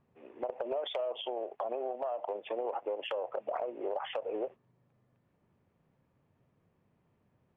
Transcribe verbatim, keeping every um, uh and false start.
marka meeshaasu anigu ma aqoonsanin wax doorasho ka dhacay iyo wax sharciyo